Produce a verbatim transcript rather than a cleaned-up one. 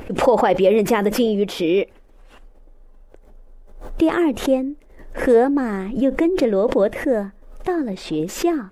破坏别人家的金鱼池。第二天，河马又跟着罗伯特到了学校。